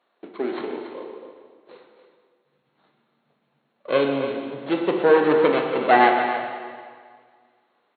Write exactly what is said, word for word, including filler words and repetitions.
the pre-source code. And just to further connect the back